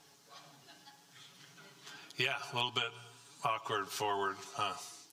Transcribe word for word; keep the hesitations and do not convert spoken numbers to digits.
Yeah, a little bit awkward forward, huh?